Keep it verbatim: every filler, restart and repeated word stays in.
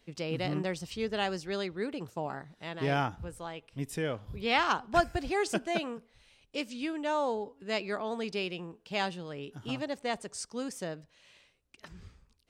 dated, mm-hmm. and there's a few that I was really rooting for, and yeah. I was like, me too. Yeah, but but here's the thing: if you know that you're only dating casually, uh-huh. even if that's exclusive,